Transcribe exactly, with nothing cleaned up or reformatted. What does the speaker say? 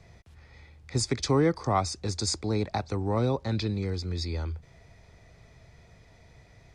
His Victoria Cross is displayed at the Royal Engineers Museum.